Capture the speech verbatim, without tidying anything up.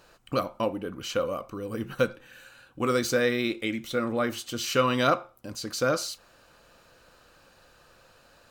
Well, all we did was show up, really. But what do they say? eighty percent of life's just showing up and success.